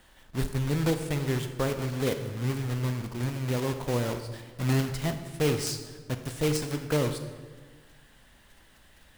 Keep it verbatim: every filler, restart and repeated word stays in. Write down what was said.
With the nimble fingers brightly lit and moving among the gleaming yellow coils, and an intent face like the face of a ghost,